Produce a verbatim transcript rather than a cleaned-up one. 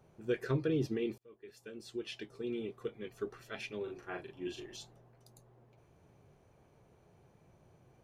The company's main focus then switched to cleaning equipment for professional and private users.